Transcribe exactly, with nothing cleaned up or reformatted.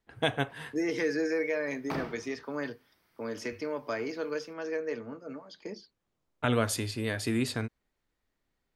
Sí, eso es cerca de Argentina, pues sí, es como el, como el séptimo país o algo así más grande del mundo, ¿no? ¿Es que es? Algo así, sí, así dicen.